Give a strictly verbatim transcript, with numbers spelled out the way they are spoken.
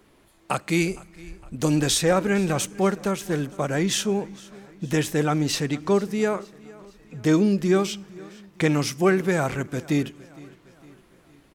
Aquí, donde se abren las puertas del paraíso desde la misericordia de un Dios que nos vuelve a repetir: